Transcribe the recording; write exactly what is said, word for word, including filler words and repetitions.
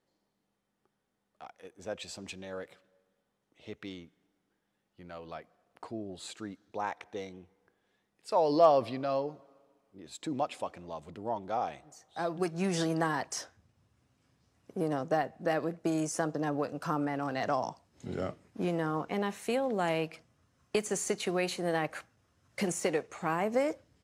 Is that just some generic hippie, you know, like cool street black thing? It's all love, you know. It's too much fucking love with the wrong guy. I would usually not. You know, that, that would be something I wouldn't comment on at all. Yeah. You know, and I feel like it's a situation that I consider private.